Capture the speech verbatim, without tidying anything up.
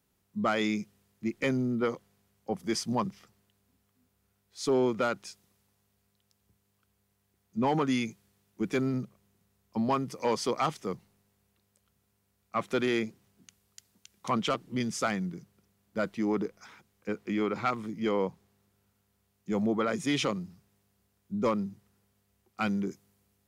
by the end of this month, so that normally within a month or so after, after the contract being signed, that you would uh, you would have your your mobilization done, and